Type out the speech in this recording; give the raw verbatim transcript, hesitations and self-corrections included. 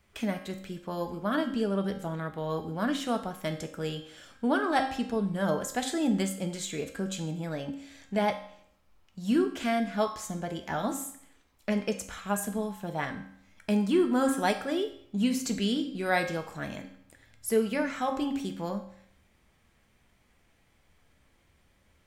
connect with people. We want to be a little bit vulnerable. We want to show up authentically. We want to let people know, especially in this industry of coaching and healing, that you can help somebody else and it's possible for them. And you most likely used to be your ideal client. So you're helping people